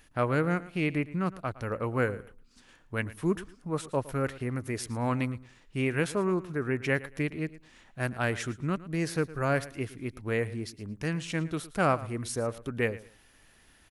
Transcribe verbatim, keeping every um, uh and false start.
However, he did not utter a word. When food was offered him this morning, he resolutely rejected it, and I should not be surprised if it were his intention to starve himself to death.